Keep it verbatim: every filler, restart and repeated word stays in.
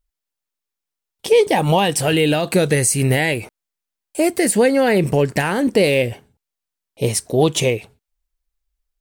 ¿Quién llamó al soliloquio de Sinéad? Este sueño es importante. Escuche.